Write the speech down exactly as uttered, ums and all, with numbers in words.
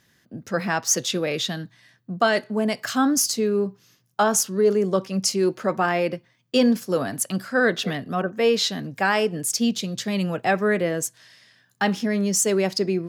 perhaps situation. But when it comes to us really looking to provide influence, encouragement, motivation, guidance, teaching, training, whatever it is, I'm hearing you say we have to be